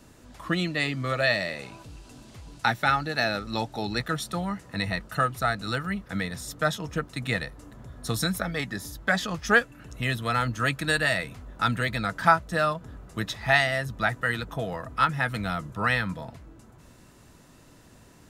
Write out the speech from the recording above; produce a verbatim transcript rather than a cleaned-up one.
Crème de Murray. I found it at a local liquor store and it had curbside delivery. I made a special trip to get it. So since I made this special trip, here's what I'm drinking today. I'm drinking a cocktail which has blackberry liqueur. I'm having a Bramble.